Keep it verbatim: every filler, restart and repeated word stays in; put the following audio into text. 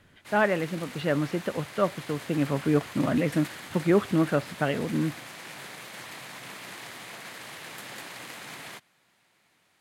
Da hadde jeg liksom fått beskjed om å sitte åtte år på Stortinget for å få gjort noe. Liksom, får ikke gjort noe første perioden.